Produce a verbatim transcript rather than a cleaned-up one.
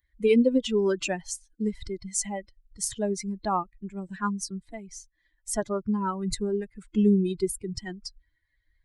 The individual addressed lifted his head, disclosing a dark and rather handsome face, settled now into a look of gloomy discontent.